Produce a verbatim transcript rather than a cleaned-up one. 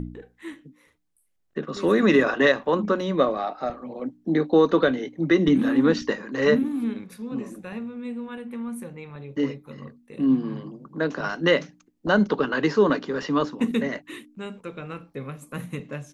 でもそういう意味ではね、本当に今はあの旅行とかに便利になりましたようね。ん、そうです。うん、だいぶ恵まれてますよね、今旅行で、行くのって。ううん、なんかね、なんとかなりそうな気はしますもんね。なんとかなってましたね、確か